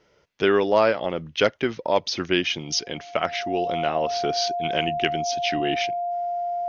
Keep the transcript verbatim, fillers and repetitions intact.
They rely on objective observations and factual analysis in any given situation.